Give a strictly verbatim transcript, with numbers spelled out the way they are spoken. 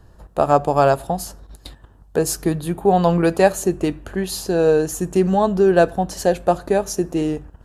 par rapport à la France. Parce que du coup, en Angleterre, c'était plus, euh, c'était moins de l'apprentissage par cœur, c'était